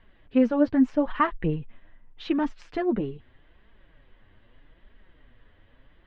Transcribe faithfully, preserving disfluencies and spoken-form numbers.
He has always been so happy. She must still be.